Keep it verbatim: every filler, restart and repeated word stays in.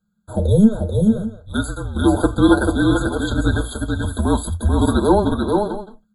هجوم هجوم لازم لو خدت بالك هتلاقي نفسك نفسك كده جبت مية وستين درجه دوت درجه دوت